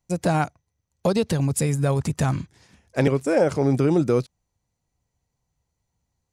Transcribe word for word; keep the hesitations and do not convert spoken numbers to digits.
אז אתה עוד יותר מוצא הזדהות איתם. אני רוצה, אנחנו מדברים על דעות